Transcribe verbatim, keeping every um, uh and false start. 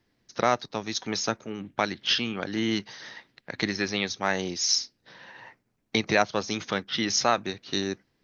abstrato, talvez começar com um palitinho ali, aqueles desenhos mais, entre aspas, infantis, sabe? Que